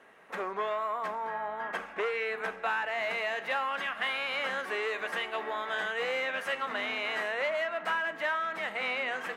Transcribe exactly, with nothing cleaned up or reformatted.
Come on, everybody, join your hands. Every single woman, every single man, everybody join your hands.